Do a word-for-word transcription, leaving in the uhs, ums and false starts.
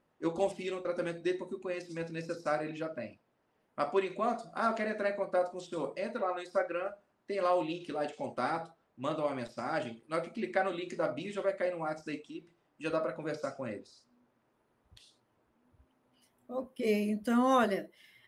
eu confio no tratamento dele porque o conhecimento necessário ele já tem. Mas, por enquanto, ah, eu quero entrar em contato com o senhor. Entra lá no Instagram, tem lá o link lá de contato, manda uma mensagem. Na hora que clicar no link da bio, já vai cair no WhatsApp da equipe e já dá para conversar com eles. Ok, então, olha,